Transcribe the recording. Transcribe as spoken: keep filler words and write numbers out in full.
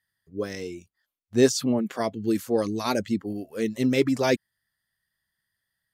way. This one probably for a lot of people, and, and maybe like